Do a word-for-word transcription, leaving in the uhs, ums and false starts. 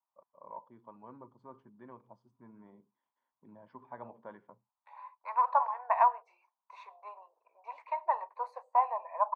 رقيقة. المهم القصيدة تشدني وتحسسني إن إني هاشوف حاجة مختلفة. دي نقطة مهمة أوي دي، تشدني، دي الكلمة اللي بتوصف فعلًا علاقة